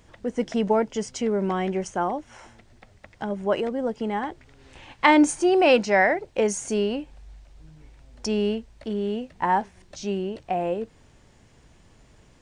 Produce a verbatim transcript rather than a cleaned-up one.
with the keyboard just to remind yourself of what you'll be looking at. And C major is C, D, E, F, G, A,